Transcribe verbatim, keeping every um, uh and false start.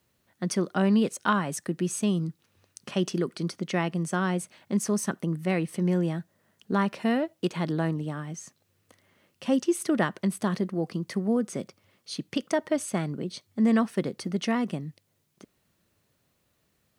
until only its eyes could be seen. Katy looked into the dragon's eyes and saw something very familiar. Like her, it had lonely eyes. Katy stood up and started walking towards it. She picked up her sandwich and then offered it to the dragon.